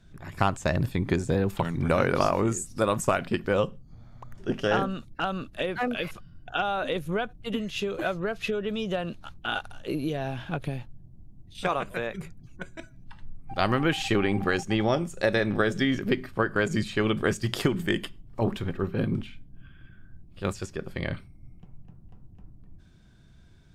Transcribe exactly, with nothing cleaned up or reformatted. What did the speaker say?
I can't say anything because they'll fucking know that I was that I'm sidekick now. Okay. Um. Um. If um, if uh if Rep didn't shoot uh, Rep shooted me, then uh yeah okay. Shut up, Vic. I remember shielding Resny once, and then Resny Vic broke Resny's shield, and Resny killed Vic. Ultimate revenge. Okay, let's just get the finger.